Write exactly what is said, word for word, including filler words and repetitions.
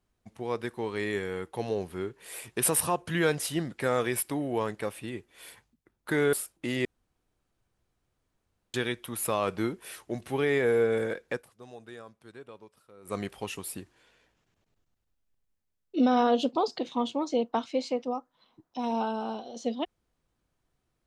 On pourra décorer euh, comme on veut. Et ça sera plus intime qu'un resto ou un café. Que et gérer tout ça à deux. On pourrait euh, être demandé un peu d'aide à d'autres euh, amis proches aussi. Bah, je pense que franchement, c'est parfait chez toi. Euh, c'est vrai.